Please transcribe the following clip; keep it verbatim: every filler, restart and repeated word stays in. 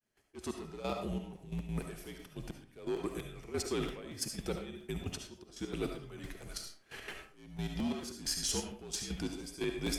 Esto tendrá un, un efecto multiplicador en el resto del país y también en muchas otras ciudades latinoamericanas. Mi duda es si son conscientes de este, de este